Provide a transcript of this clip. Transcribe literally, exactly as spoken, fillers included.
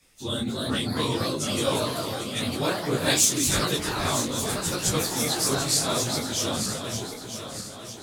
Rainbow L T O, and what eventually happened to took these quirky styles of the genre.